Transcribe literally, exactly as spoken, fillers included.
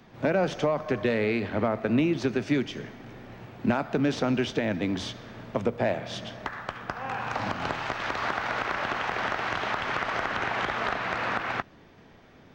Let us talk today about the needs of the future, not the misunderstandings of the past.